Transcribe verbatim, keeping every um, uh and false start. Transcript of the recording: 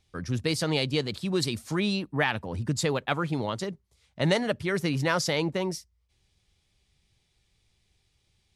was based on the idea that he was a free radical. He could say whatever he wanted. And then it appears that he's now saying things